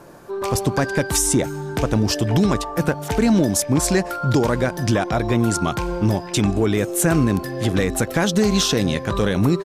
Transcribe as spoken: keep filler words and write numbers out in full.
Поступать как все, потому что думать – это в прямом смысле дорого для организма. Но тем более ценным является каждое решение, которое мы